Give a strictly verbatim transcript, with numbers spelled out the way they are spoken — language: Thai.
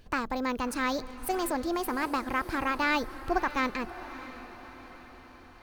แต่ปริมาณการใช้ซึ่งในส่วนที่ไม่สามารถแบกรับภาระได้ผู้ประกอบการอาจ